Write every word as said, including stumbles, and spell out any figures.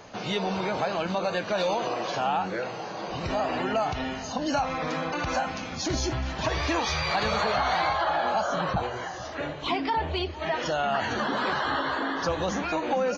이의 몸무게가 과연 얼마가 될까요? 자, 비가 올라섭니다. 자, 칠십팔 킬로그램. 가려보세요. 맞습니다. 발가락도 이쁘다. 자, 저것은 또 뭐예요?